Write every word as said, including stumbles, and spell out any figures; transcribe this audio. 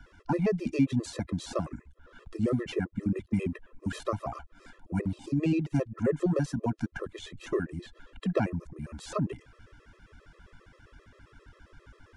I had the agent's second son, the younger chap you nicknamed Mustafa, when he made that dreadful mess about the Turkish securities, to dine with me on Sunday.